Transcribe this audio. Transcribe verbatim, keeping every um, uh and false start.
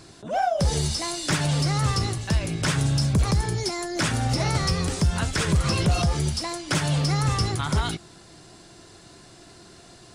Woo! Hey. I feel love. Uh-huh.